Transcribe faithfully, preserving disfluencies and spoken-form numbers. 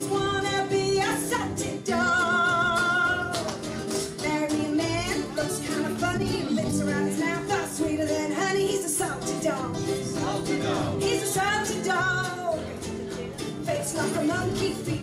Wanna be a Saturday dog. Marry a man, looks kind of funny, lips around his mouth are sweeter than honey. He's a salty dog. Salty dog. He's a salty dog. Face like a monkey, feet